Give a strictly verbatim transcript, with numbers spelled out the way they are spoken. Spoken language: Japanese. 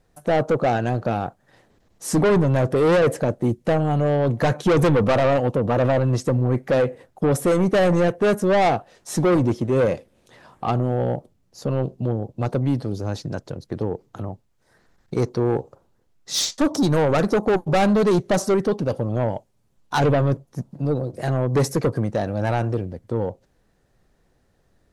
スターとか、なんか、すごいのになると エーアイ 使って一旦あの、楽器を全部バラバラ、音をバラバラにしてもう一回構成みたいにやったやつは、すごい出来で、あの、その、もう、またビートルズの話になっちゃうんですけど、あの、えっと、初期の割とこうバンドで一発撮り撮ってた頃のアルバムの、あの、ベスト曲みたいなのが並んでるんだけど、